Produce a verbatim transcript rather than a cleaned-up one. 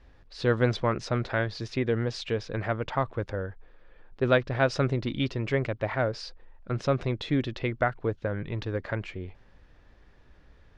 Servants want sometimes to see their mistress and have a talk with her. They like to have something to eat and drink at the house, and something too to take back with them into the country.